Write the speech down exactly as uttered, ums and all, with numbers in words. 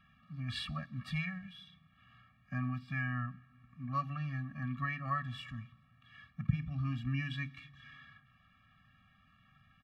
their sweat and tears, and with their lovely and, and great artistry. The people whose music